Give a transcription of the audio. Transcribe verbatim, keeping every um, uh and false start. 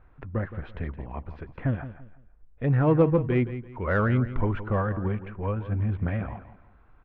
at the breakfast table opposite Kenneth, and held up a big, glaring postcard which was in his mail.